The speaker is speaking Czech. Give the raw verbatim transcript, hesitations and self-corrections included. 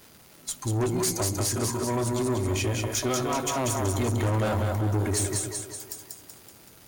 Z původní stavby se dochovalo zdivo věže a přilehlá část lodi a dělného půdorysu.